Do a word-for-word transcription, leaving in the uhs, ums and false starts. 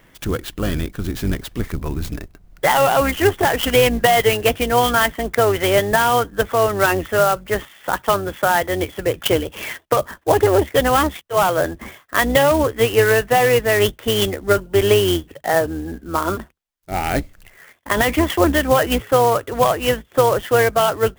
to explain it, because it's inexplicable, isn't it? I, I was just actually in bed and getting all nice and cosy, and now the phone rang, so I've just sat on the side and it's a bit chilly. But what I was going to ask you, Alan, I know that you're a very, very keen rugby league um, man. Aye. And I just wondered what you thought, what your thoughts were about rugby